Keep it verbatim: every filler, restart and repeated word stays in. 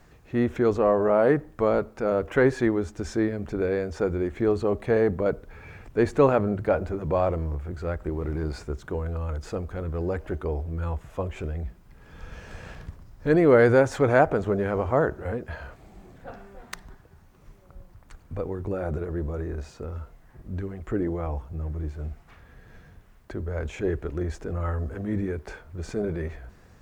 He feels all right, but uh, Tracy was to see him today and said that he feels okay, but they still haven't gotten to the bottom of exactly what it is that's going on. It's some kind of electrical malfunctioning. Anyway, that's what happens when you have a heart, right? But we're glad that everybody is uh, doing pretty well. Nobody's in too bad shape, at least in our immediate vicinity.